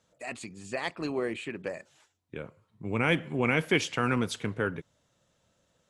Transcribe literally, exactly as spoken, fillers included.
That's exactly where he should have been. Yeah. When I when I fish tournaments compared to